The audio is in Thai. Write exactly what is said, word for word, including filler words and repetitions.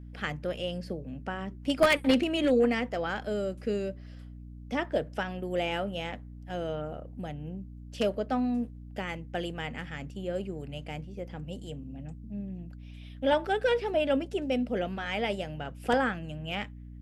ผ่านตัวเองสูงป่ะพี่ก็อันนี้พี่ไม่รู้นะแต่ว่าเออคือถ้าเกิดฟังดูแล้วเงี้ยเออเหมือนเชลก็ต้องการปริมาณอาหารที่เยอะอยู่ในการที่จะทำให้อิ่มนะเนาะอืมเราก็ก็ทำไมเราไม่กินเป็นผลไม้ล่ะอย่างแบบฝรั่งอย่างเงี้ย